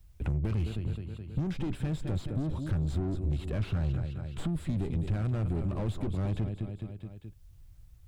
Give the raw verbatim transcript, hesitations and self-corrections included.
berichten. Nun steht fest, das Buch kann so nicht erscheinen. Zu viele Interna würden ausgebreitet